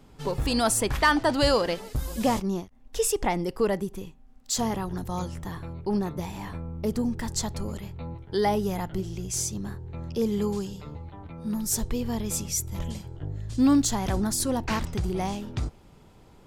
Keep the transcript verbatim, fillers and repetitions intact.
fino a settantadue ore. Garnier, chi si prende cura di te? C'era una volta una dea ed un cacciatore. Lei era bellissima e lui non sapeva resisterle. Non c'era una sola parte di lei